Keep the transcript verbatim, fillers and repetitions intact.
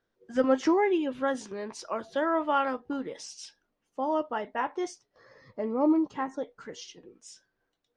The majority of residents are Theravada Buddhists, followed by Baptist and Roman Catholic Christians.